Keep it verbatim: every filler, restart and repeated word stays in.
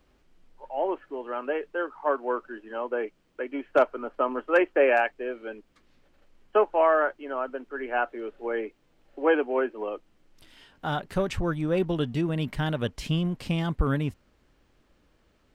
all the schools around, they, they're hard workers, you know. They, they do stuff in the summer, so they stay active. And so far, you know, I've been pretty happy with the way, the way the boys look. Uh, Coach, were you able to do any kind of a team camp or any